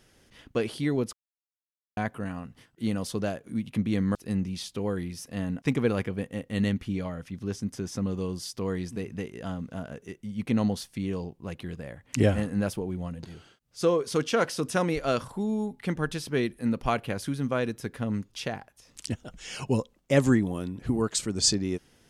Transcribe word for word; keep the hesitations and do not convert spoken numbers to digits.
but hear what's background, you know, so that you can be immersed in these stories. And think of it like a, an N P R. If you've listened to some of those stories, they, they, um, uh, it, you can almost feel like you're there. Yeah. And, and that's what we want to do. So, so Chuck, so tell me, uh, who can participate in the podcast? Who's invited to come chat? Well, everyone who works for the city